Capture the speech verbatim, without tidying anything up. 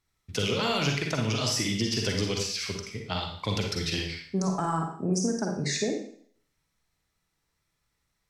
Takže, á, že keď tam už asi idete, tak zoberte si fotky a kontaktujte ich. No a my sme tam išli